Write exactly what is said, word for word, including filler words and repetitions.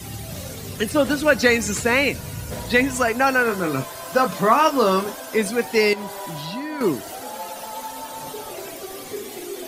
And so this is what James is saying. James is like, no, no, no, no, no. The problem is within you.